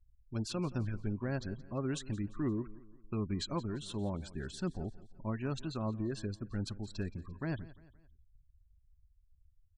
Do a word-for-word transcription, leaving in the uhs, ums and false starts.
When some of them have been granted, others can be proved, though these others, so long as they are simple, are just as obvious as the principles taken for granted.